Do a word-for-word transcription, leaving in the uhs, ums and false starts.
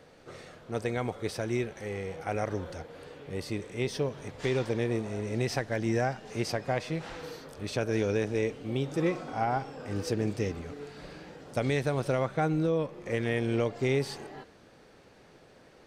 no tengamos que salir eh, a la ruta. Es decir, eso espero tener en, en esa calidad, esa calle, ya te digo, desde Mitre a el cementerio. También estamos trabajando en, en lo que es